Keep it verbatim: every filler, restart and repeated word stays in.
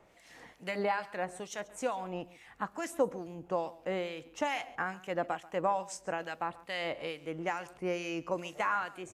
delle altre associazioni. A questo punto eh, c'è anche da parte vostra, da parte eh, degli altri comitati,